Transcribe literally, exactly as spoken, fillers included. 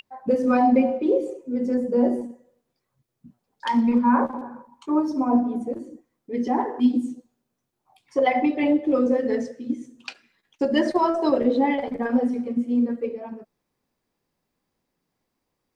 this one big piece, which is this, and you have two small pieces, which are these. So let me bring closer this piece. So this was the original diagram, as you can see in the figure on the